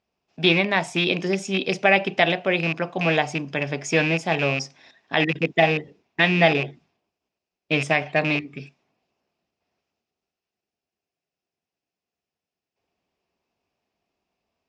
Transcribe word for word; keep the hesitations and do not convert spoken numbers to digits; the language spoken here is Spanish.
Vienen así, entonces sí, es para quitarle, por ejemplo, como las imperfecciones a los al vegetal. Ándale, exactamente.